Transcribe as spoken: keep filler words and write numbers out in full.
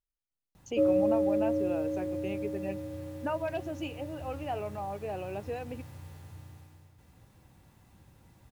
Sí, como una buena ciudad, exacto. Tiene que tener. No, bueno, eso sí, eso, olvídalo, no, olvídalo. La Ciudad de México